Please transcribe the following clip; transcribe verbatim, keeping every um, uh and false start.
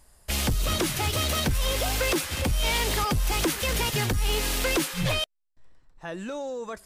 hello what's